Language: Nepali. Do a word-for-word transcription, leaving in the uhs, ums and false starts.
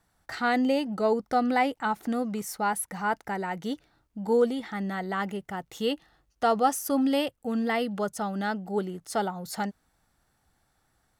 खानले गौतमलाई आफ्नो विश्वासघातका लागि गोली हान्न लागेका थिए तबस्सुमले उनलाई बचाउन गोली चलाउँछन्।